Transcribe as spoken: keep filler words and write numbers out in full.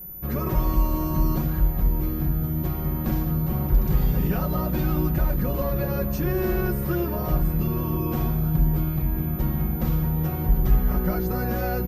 Круг. Я ловил, как ловят чистый воздух. А каждая